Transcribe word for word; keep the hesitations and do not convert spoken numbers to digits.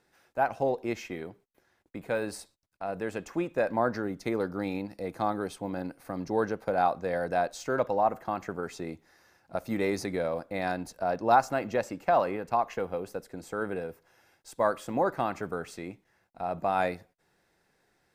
that whole issue, because uh, there's a tweet that Marjorie Taylor Greene, a congresswoman from Georgia, put out there that stirred up a lot of controversy a few days ago. And uh, last night, Jesse Kelly, a talk show host that's conservative, sparked some more controversy uh, by